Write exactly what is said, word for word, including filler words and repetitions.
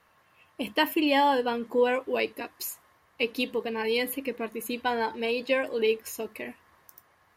Está afiliado al Vancouver Whitecaps, equipo canadiense que participa en la Major League Soccer.